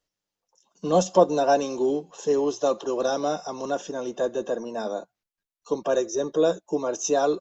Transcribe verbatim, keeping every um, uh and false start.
No es pot negar a ningú fer ús del programa amb una finalitat determinada, com per exemple comercial